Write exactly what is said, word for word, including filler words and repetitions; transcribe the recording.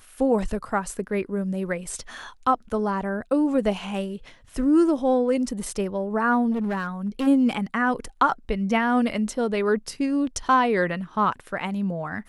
Forth across the great room they raced, up the ladder, over the hay, through the hole into the stable, round and round, in and out, up and down, until they were too tired and hot for any more.